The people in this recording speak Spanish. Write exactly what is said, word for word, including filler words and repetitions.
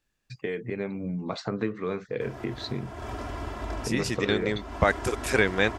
Es que tienen bastante influencia, es decir, sí, en Sí, sí, nuestra tiene un vida. impacto tremendo.